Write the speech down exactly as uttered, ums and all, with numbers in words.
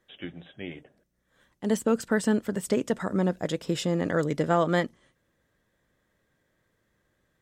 students need. And a spokesperson for the State Department of Education and Early Development